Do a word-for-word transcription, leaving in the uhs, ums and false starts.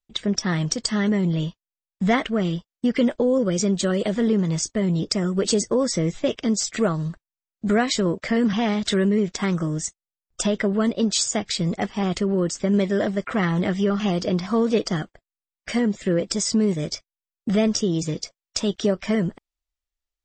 from time to time only. That way, you can always enjoy a voluminous ponytail which is also thick and strong. Brush or comb hair to remove tangles. Take a one inch section of hair towards the middle of the crown of your head and hold it up. Comb through it to smooth it. Then tease it. Take your comb